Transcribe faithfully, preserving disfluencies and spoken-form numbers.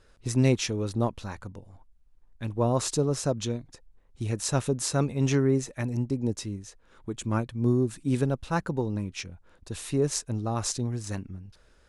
His nature was not placable, and while still a subject, he had suffered some injuries and indignities which might move even a placable nature to fierce and lasting resentment.